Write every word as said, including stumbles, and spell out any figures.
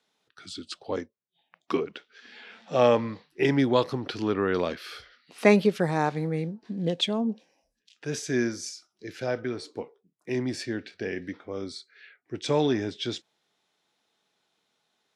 because it's quite good. Um, Amy, welcome to Literary Life. Thank you for having me, Mitchell. This is a fabulous book. Amy's here today because Rizzoli has just